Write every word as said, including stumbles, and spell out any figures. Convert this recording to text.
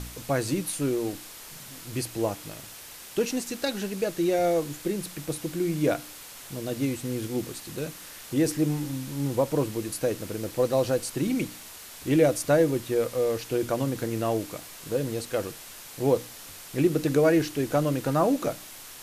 позицию бесплатную. В точности так же, ребята, я, в принципе, поступлю и я. Но, надеюсь, не из глупости, да? Если вопрос будет стоять, например, продолжать стримить или отстаивать, что экономика не наука, да, и мне скажут, вот, либо ты говоришь, что экономика наука,